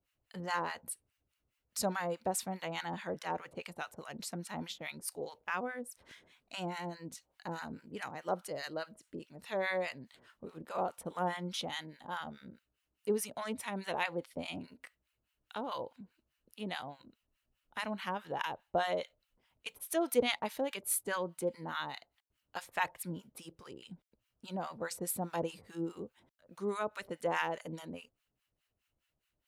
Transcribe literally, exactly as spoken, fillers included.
that so my best friend Diana, her dad would take us out to lunch sometimes during school hours, and, um, you know, I loved it. I loved being with her, and we would go out to lunch, and, um, it was the only time that I would think, "Oh, you know, I don't have that," but it still didn't I feel like it still did not affect me deeply, you know, versus somebody who grew up with a dad and then they